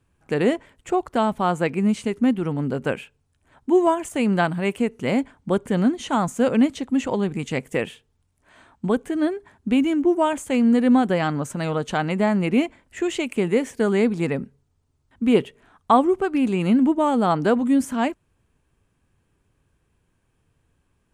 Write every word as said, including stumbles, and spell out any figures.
çok daha fazla genişletme durumundadır. Bu varsayımdan hareketle Batı'nın şansı öne çıkmış olabilecektir. Batı'nın benim bu varsayımlarıma dayanmasına yol açan nedenleri şu şekilde sıralayabilirim. bir. Avrupa Birliği'nin bu bağlamda bugün sahip